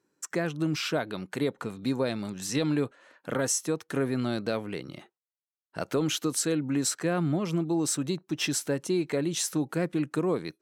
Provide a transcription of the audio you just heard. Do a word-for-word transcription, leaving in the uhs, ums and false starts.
С каждым шагом, крепко вбиваемым в землю, растет кровяное давление. О том, что цель близка, можно было судить по частоте и количеству капель крови,